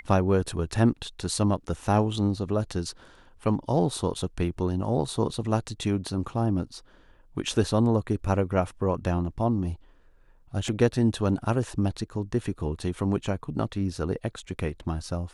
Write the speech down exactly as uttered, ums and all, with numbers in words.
If I were to attempt to sum up the thousands of letters from all sorts of people in all sorts of latitudes and climates, which this unlucky paragraph brought down upon me, I should get into an arithmetical difficulty from which I could not easily extricate myself.